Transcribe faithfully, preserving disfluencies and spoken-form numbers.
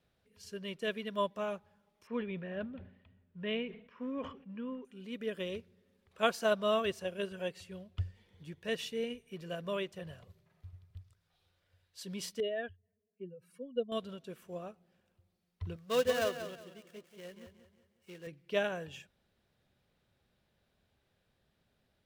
ce n'est évidemment pas pour lui-même, mais pour nous libérer par sa mort et sa résurrection du péché et de la mort éternelle. Ce mystère est le fondement de notre foi, le modèle de notre vie chrétienne et le gage